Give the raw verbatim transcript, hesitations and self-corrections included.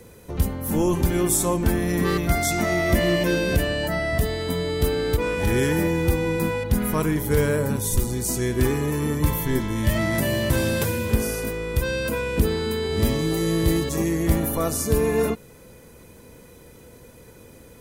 for meu somente, eu farei versos e serei feliz, e de fazer